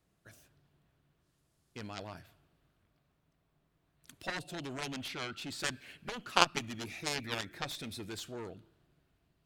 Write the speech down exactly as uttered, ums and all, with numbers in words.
in my life. Paul told the Roman church, he said, don't copy the behavior and customs of this world.